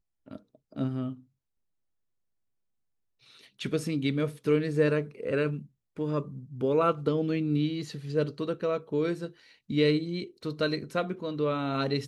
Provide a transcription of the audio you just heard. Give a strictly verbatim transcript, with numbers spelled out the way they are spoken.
A aham. Tipo assim, Game of Thrones era, era, porra, boladão no início, fizeram toda aquela coisa, e aí, tu tá li- sabe quando a Arya